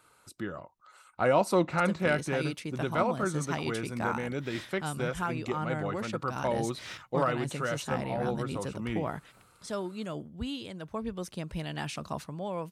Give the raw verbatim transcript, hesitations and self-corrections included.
Bureau. I also contacted the developers of the quiz and demanded they fix um, this and get my boyfriend to propose, or I would trash them all over social media. So, you know, we in the Poor People's Campaign, a national call for more